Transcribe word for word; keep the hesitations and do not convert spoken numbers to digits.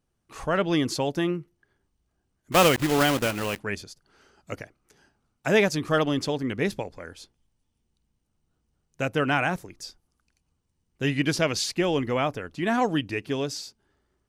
incredibly insulting. By the way, people ran with that and they're like racist. Okay. I think that's incredibly insulting to baseball players. That they're not athletes. That you can just have a skill and go out there. Do you know how ridiculous